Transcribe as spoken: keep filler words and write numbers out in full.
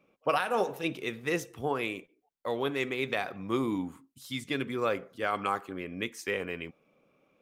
But I don't think at this point or when they made that move, he's going to be like, yeah, I'm not going to be a Knicks fan anymore.